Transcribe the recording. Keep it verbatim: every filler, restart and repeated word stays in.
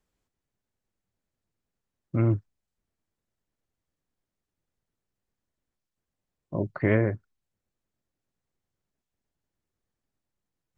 مم. اوكي.